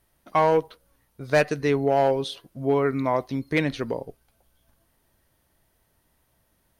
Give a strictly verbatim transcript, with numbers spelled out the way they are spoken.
out that the walls were not impenetrable.